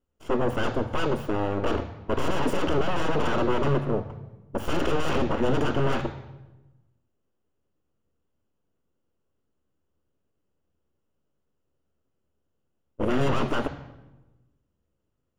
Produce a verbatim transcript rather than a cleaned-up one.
سبع ساعات وبتاع بس جرب. وتعالى هسيبك المرة عربي العربية ده مفروض بس أنا كم واحد احنا نطلع كم واحد؟ وبعدين هطلع